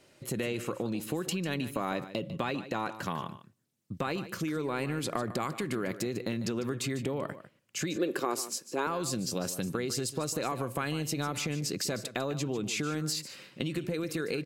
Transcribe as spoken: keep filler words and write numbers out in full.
today for only fourteen ninety-five dollars at Byte dot com. Byte clear aligners are doctor-directed and delivered to your door. Treatment costs thousands less than braces, plus they offer financing options, accept eligible insurance, and you can pay with your